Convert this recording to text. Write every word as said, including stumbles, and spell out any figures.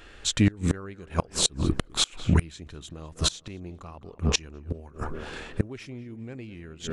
to your very good health, said Lupex, raising to his mouth the steaming goblet of gin and water, and wishing you many years